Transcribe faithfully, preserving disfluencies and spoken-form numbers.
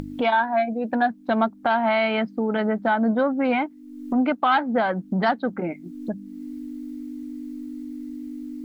क्या है जो इतना चमकता है, या सूरज या चांद जो भी है, उनके पास जा जा चुके हैं।